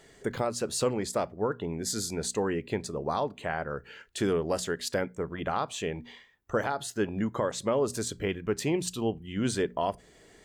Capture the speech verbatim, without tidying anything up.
the concept suddenly stopped working. This isn't a story akin to the Wildcat or to a lesser extent the read option. Perhaps the new car smell is dissipated, but teams still use it off.